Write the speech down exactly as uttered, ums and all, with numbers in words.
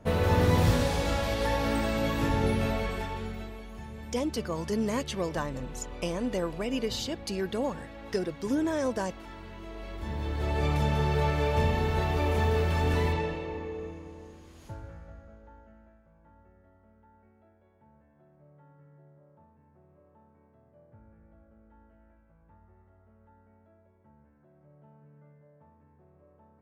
Dentigold and natural diamonds, and they're ready to ship to your door. Go to Blue Nile dot com.